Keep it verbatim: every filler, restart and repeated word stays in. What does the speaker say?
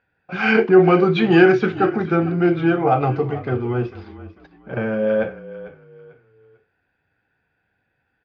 Eu mando o dinheiro e você fica cuidando do meu dinheiro lá. Não, tô brincando, mas... É...